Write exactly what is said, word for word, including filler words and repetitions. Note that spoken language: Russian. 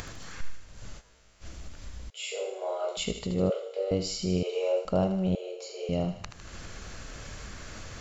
чума четвертая серия комедия